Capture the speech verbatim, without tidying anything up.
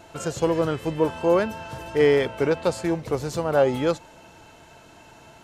Solo con el fútbol joven, eh, pero esto ha sido un proceso maravilloso.